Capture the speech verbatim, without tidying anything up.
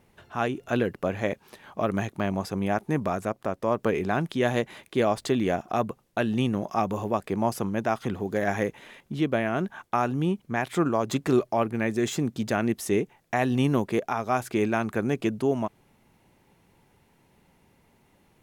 High alert पर है और महकमा मौसमियात ने बाज़ाब्ता तौर पर ऐलान किया है कि ऑस्ट्रेलिया अब अल नीनो आबोहवा के मौसम में दाखिल हो गया है। ये बयान आलमी मेट्रोलॉजिकल ऑर्गेनाइजेशन की जानिब से एल नीनो के आगाज़ के ऐलान करने के दो माह